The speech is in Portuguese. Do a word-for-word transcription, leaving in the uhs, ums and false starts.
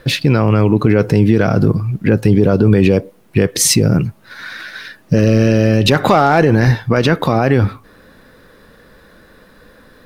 Acho que não, né? O Lucas já tem virado, já tem virado o mês, já é, já é pisciano. É, de aquário, né? Vai de aquário.